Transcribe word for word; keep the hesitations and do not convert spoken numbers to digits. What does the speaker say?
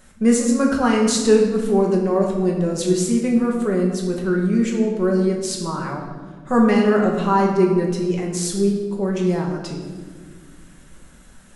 Missus McLean stood before the north windows, receiving her friends with her usual brilliant smile, her manner of high dignity and sweet cordiality.